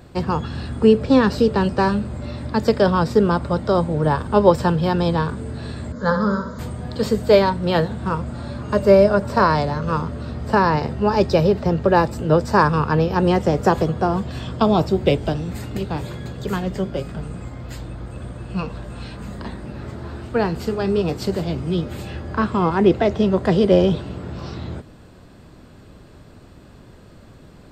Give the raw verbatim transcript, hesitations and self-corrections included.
哎吼，规片水当当。啊，这个哈、哦、是麻婆豆腐啦，我无掺遐的啦。然后就是这样，没有哈、哦。啊，这我炒的啦哈，炒的我爱食迄天不拉落炒哈，安尼啊明仔载炸便当。啊，我煮白饭，你看，今晚在煮白饭。嗯，不然吃外面也吃得很腻。啊吼，啊礼拜天我甲迄个。